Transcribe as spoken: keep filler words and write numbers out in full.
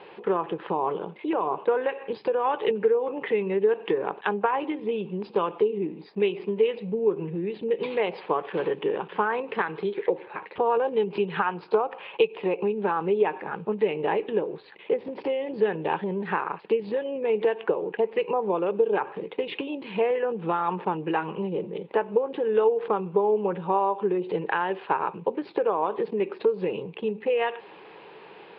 Prachtig vallen. Ja, daar ligt een straat in grote kringen door het dorp. Aan beide zijden staat die huis. Meestendeels boerenhuis met een mesvat voor de deur. Fijnkantig oppakt. Vallen neemt zijn handstok, ik trek mijn warme jak aan en denk uit los. Is een stille zondag in Haaf. Die zon meent dat goed, het zich maar wolle berappelt. Die schijnt hell en warm van blanken Himmel. Dat bunte loof van boom en hoog lucht in alle farben. Op de straat is niks te zien. Geen Pferd,